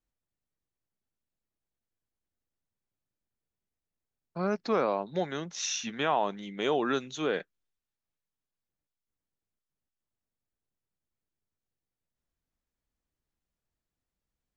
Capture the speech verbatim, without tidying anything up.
哎，对啊，莫名其妙，你没有认罪。